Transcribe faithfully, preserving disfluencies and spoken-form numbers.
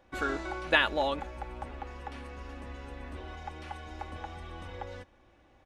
for that long.